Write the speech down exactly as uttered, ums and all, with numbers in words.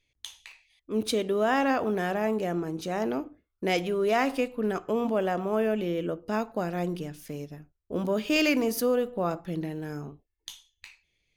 Mche duara una rangi ya manjano na juu yake kuna umbo la moyo lililopakwa rangi ya fedha. Umbo hili ni zuri kwa wapendanao.